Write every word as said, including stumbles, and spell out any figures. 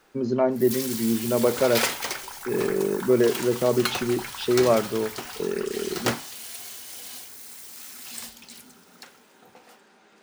Hepimizin aynı dediğin gibi yüzüne bakarak e, böyle rekabetçi bir şeyi vardı o. E,